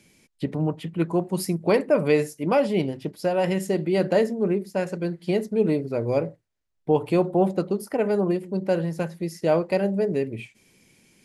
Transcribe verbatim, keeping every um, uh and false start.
Tipo, multiplicou por cinquenta vezes. Imagina, tipo, se ela recebia dez mil livros, está recebendo quinhentos mil livros agora. Porque o povo tá tudo escrevendo livro com inteligência artificial e querendo vender, bicho.